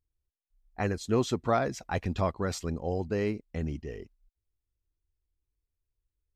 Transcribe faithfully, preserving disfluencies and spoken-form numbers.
And it's no surprise, I can talk wrestling all day, any day.